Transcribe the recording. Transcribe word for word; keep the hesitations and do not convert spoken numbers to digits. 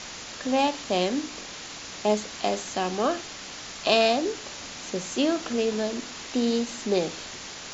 Claire Tham, S S Sarma, and Cecil Clement T. Smith.